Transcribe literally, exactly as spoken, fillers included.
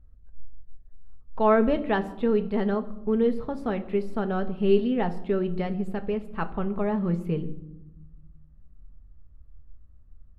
Corbett ৰাষ্ট্ৰীয় উদ্যানক ঊনৈছ শ ছয়ত্ৰিছ চনত হেইলী ৰাষ্ট্ৰীয় উদ্যান হিচাপে স্থাপন কৰা হৈছিল।